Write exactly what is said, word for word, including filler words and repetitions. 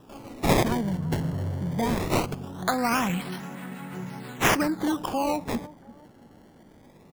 silent, vast, alive, swim through cold